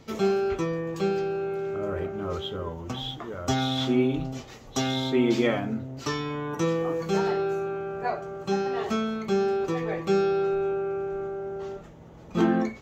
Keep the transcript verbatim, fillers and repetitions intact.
Alright, no, so uh, C, C again.